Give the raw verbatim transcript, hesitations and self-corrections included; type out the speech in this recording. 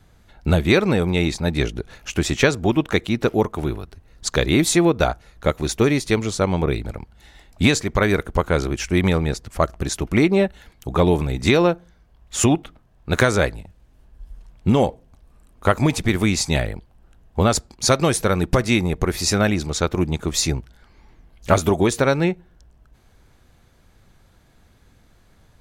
Наверное, у меня есть надежда, что сейчас будут какие-то оргвыводы. Скорее всего, да, как в истории с тем же самым Реймером. Если проверка показывает, что имел место факт преступления, уголовное дело, суд, наказание. Но, как мы теперь выясняем, у нас, с одной стороны, падение профессионализма сотрудников СИН, а с другой стороны,